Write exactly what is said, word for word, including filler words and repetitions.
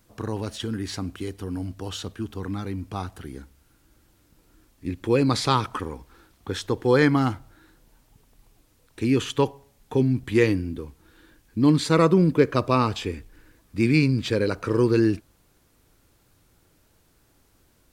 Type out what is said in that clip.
Approvazione di San Pietro non possa più tornare in patria. Il poema sacro, questo poema che io sto compiendo, non sarà dunque capace di vincere la crudeltà.